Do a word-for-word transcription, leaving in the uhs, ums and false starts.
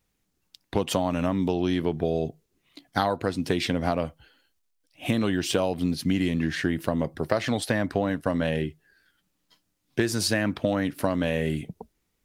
puts on an unbelievable hour presentation of how to handle yourselves in this media industry from a professional standpoint, from a business standpoint, from a